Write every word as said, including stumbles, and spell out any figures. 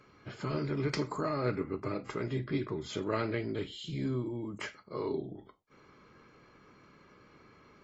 I found a little crowd of about twenty people surrounding the huge hole.